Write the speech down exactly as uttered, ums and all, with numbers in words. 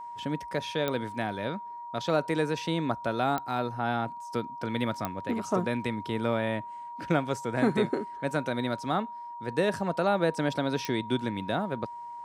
שמתקשר למבנה הלב, ועכשיו להטיל איזושהי מטלה על התלמידים עצמם, בתגל סטודנטים, כאילו כולם פה סטודנטים, בעצם התלמידים עצמם, ודרך המטלה בעצם יש להם איזשהו עידוד למידה,